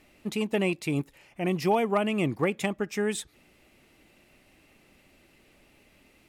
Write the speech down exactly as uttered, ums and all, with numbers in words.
seventeenth and eighteenth and enjoy running in great temperatures